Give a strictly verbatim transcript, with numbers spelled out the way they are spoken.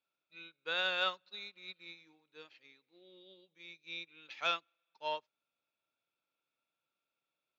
الباطل ليدحضوا به الحق